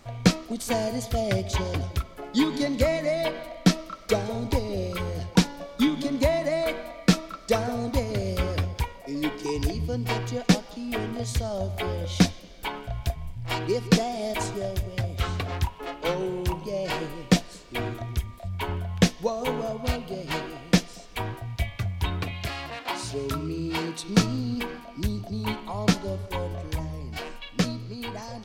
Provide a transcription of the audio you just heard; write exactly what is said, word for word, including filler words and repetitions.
with satisfaction. You can get it down there. You can get it down there. You can even get your ackee and your saltfish, if that's your wish. Oh yes. Whoa, whoa, whoa, yes. So meet me, meet me on the front line. Meet me down.